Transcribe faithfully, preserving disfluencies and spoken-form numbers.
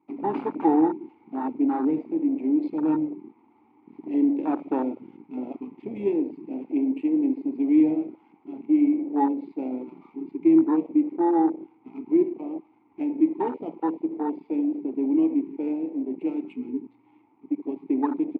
Apostle Paul had been arrested in Jerusalem, and after uh, two years uh, in jail in Caesarea, uh, he was uh, once again brought before Agrippa, and because Apostle Paul sensed that they would not be fair in the judgment, because they wanted to